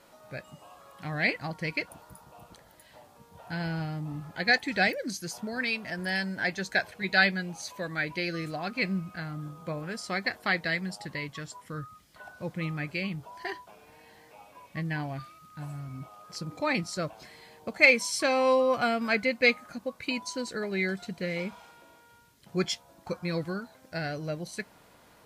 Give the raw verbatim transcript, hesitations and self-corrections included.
But, alright, I'll take it. Um, I got two diamonds this morning, and then I just got three diamonds for my daily login um, bonus. So I got five diamonds today just for opening my game. And now uh, um, some coins. So, okay, so um, I did bake a couple pizzas earlier today, which put me over uh, level six,